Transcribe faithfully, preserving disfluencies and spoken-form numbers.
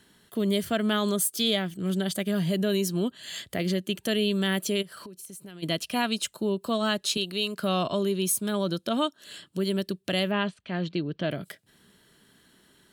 ku neformálnosti a možno až takého hedonizmu. Takže tí, ktorí máte chuť si s nami dať kávičku, koláčik, vínko, olivy, smelo do toho, budeme tu pre vás každý útorok.